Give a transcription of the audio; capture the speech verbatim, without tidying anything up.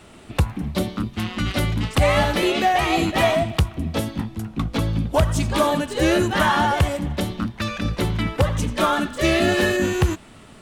Tell me, baby, what you gonna do about it? What you gonna do?